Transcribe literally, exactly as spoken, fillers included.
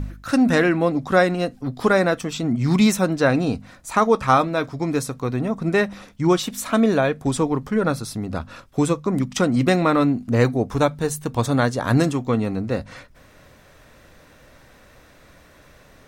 큰 배를 몬 우크라이나, 우크라이나 출신 유리 선장이 사고 다음 날 구금됐었거든요. 근데 유월 십삼일 날 보석으로 풀려났었습니다. 보석금 육천이백만 원 내고 부다페스트 벗어나지 않는 조건이었는데